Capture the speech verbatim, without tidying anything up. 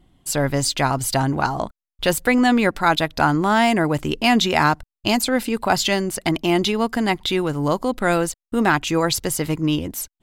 Service jobs done well. Just bring them your project online or with the Angie app, answer a few questions, and Angie will connect you with local pros who match your specific needs.